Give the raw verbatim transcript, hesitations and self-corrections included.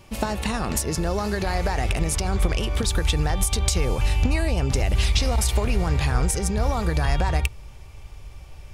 Five pounds, is no longer diabetic, and is down from eight prescription meds to two. Miriam did. She lost forty-one pounds, is no longer diabetic,